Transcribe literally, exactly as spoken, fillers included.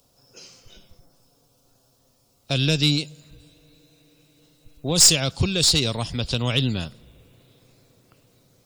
الذي وسع كل شيء رحمة وعلما،